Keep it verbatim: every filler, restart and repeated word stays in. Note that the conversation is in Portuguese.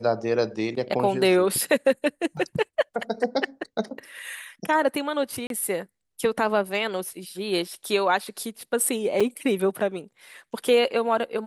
verdadeira dele é É com com Jesus. Deus. Cara, tem uma notícia que eu tava vendo esses dias que eu acho que, tipo assim, é incrível pra mim. Porque eu moro, eu